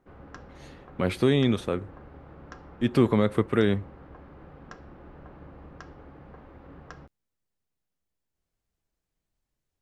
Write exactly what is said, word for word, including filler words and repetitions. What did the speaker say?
Mas tô indo, sabe? E tu, como é que foi por aí?